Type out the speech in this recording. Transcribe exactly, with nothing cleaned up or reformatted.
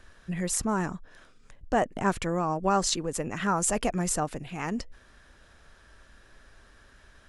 and her smile. But after all, while she was in the house, I kept myself in hand.